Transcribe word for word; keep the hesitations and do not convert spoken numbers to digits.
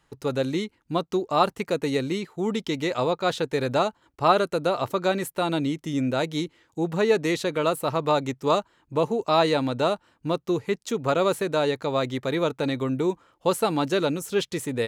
ತ್ವದಲ್ಲಿ ಮತ್ತು ಆರ್ಥಿಕತೆಯಲ್ಲಿ ಹೂಡಿಕೆಗೆ ಅವಕಾಶ ತೆರೆದ ಭಾರತದ ಅಫಘಾನಿಸ್ತಾನ ನೀತಿಯಿಂದಾಗಿ ಉಭಯ ದೇಶಗಳ ಸಹಭಾಗಿತ್ವ ಬಹು ಆಯಾಮದ ಮತ್ತು ಹೆಚ್ಚು ಭರವಸೆದಾಯಕವಾಗಿ ಪರಿವರ್ತನೆಗೊಂಡು ಹೊಸ ಮಜಲನ್ನು ಸೃಷ್ಟಿಸಿದೆ.